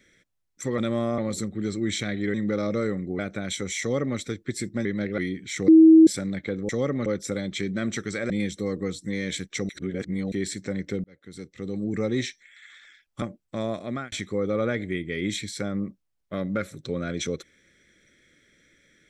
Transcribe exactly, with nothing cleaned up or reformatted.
fogalmazunk úgy az újságíróink bele a rajongólátásos sor. Most egy picit meglepi sor, hiszen neked sor, most volt szerencséd nem csak az elején is dolgozni, és egy csomó készíteni többek között Prodom úrral is, a, a, a másik oldal a legvége is, hiszen a befutónál is ott